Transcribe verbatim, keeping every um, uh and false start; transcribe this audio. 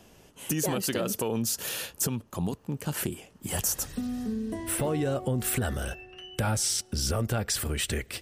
Diesmal ja, zu Gast bei uns zum Komotten-Café. Jetzt. Feuer und Flamme. Das Sonntagsfrühstück.